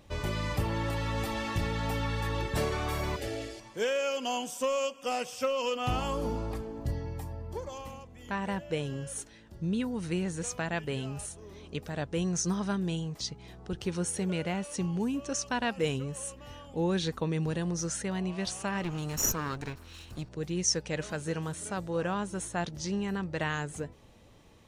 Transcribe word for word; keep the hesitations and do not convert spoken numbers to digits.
Eu não sou cachorro, não. Parabéns, mil vezes parabéns. E parabéns novamente, porque você merece muitos parabéns. Hoje comemoramos o seu aniversário, minha sogra, e por isso eu quero fazer uma saborosa sardinha na brasa.